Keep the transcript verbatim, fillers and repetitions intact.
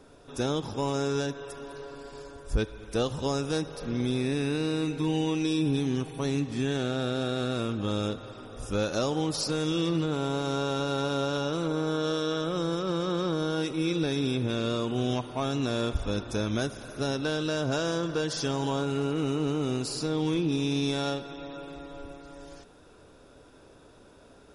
فاتخذت فاتخذت من دونهم حجابا فأرسلنا إليها روحنا فتمثل لها بشرا سويا